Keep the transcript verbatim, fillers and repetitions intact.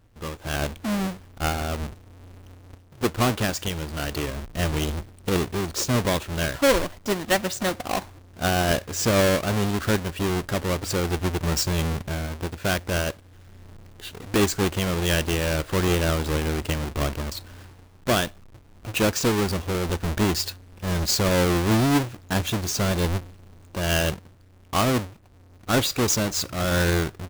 both had. Mm. Um, the podcast came as an idea, and we it, it snowballed from there. Ooh, did it ever snowball? Uh, so, I mean, you've heard in a few couple episodes if you've been listening, uh, that the fact that she basically came up with the idea, forty-eight hours later we came with the podcast. But Juxta was a whole different beast. And so we've actually decided that our our skill sets are